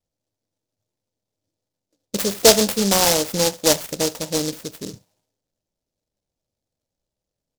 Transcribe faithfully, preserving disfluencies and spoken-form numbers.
It is seventy miles northwest of Oklahoma City.